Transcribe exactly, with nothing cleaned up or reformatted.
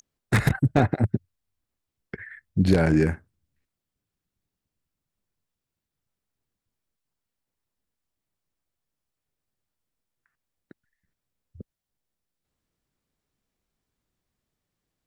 Ya, ya.